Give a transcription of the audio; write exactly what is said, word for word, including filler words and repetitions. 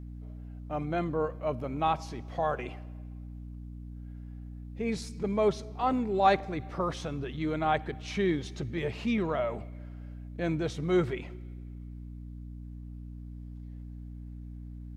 a member of the Nazi Party. He's the most unlikely person that you and I could choose to be a hero in this movie.